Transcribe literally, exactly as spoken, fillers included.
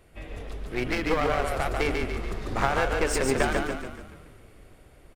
विधि द्वारा स्थापित भारत के संविधान